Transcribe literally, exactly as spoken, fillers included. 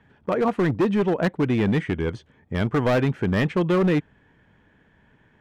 by offering digital equity initiatives and providing financial donations.